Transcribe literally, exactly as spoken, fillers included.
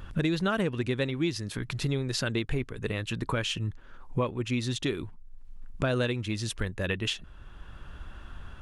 But he was not able to give any reasons for continuing the Sunday paper that answered the question, what would Jesus do, by letting Jesus print that edition.